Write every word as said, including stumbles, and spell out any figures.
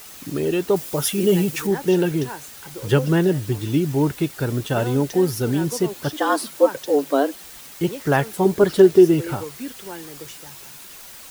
मेरे तो पसीने ही छूटने लगे जब मैंने बिजली बोर्ड के कर्मचारियों को जमीन से पचास फुट ऊपर एक प्लेटफॉर्म पर चलते देखा।